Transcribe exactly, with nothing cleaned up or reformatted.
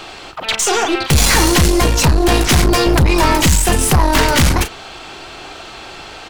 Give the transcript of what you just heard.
처음 만나 정말 정말 놀랐었어.